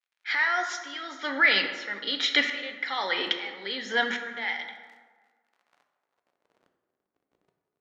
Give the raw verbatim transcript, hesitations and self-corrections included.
Hal steals the rings from each defeated colleague and leaves them for dead.